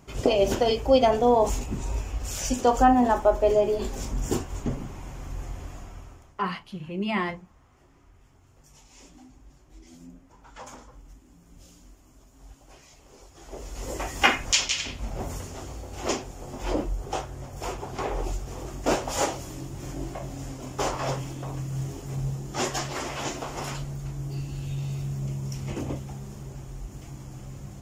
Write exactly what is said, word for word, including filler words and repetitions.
que estoy cuidando si tocan en la papelería. Ah, qué genial.